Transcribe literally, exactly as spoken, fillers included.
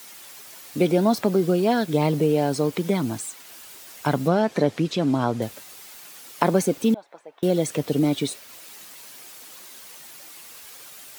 Bet dienos pabaigoje gelbėja zolpidemas, arba trapyčia Malbek, arba septynios pasakėlės keturmečius